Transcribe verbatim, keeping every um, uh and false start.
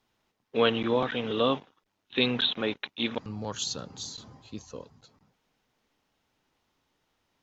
When you are in love, things make even more sense, he thought.